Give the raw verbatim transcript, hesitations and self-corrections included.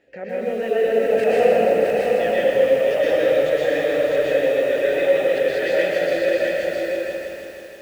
Camino